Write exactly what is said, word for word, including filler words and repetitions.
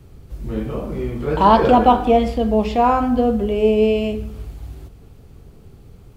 Mais non, il ah, qui appartient à ce beau champ de blé.